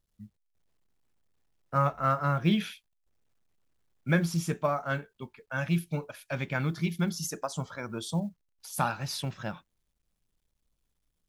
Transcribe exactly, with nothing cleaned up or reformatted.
un, un, un riff, même si c'est pas un, donc un riff avec un autre riff, même si c'est pas son frère de sang, ça reste son frère.